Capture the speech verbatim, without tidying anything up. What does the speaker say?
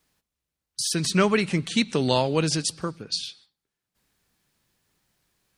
Since nobody can keep the law, what is its purpose?